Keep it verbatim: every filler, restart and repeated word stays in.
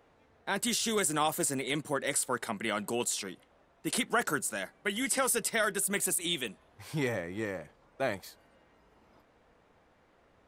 Auntie Shu has an office in an import-export company on Gold Street. They keep records there, but you tell Cetera this makes us even. Yeah, yeah. Thanks.